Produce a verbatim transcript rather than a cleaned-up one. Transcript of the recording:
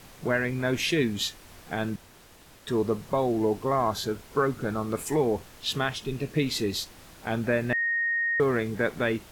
wearing no shoes, and till the bowl or glass had broken on the floor, smashed into pieces, and then assuring that they